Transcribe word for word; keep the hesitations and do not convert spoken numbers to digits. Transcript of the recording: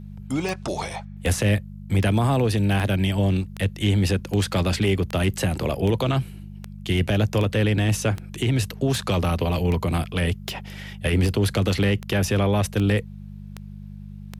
Yle Puhe. Ja se, mitä mä haluaisin nähdä, niin on, että ihmiset uskaltaisi liikuttaa itseään tuolla ulkona, kiipeillä tuolla telineissä. Ihmiset uskaltaa tuolla ulkona leikkiä. Ja ihmiset uskaltaisi leikkiä siellä lasten le-